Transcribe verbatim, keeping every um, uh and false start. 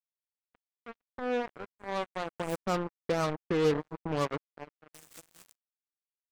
It's more of like when it comes down to it, it's more of a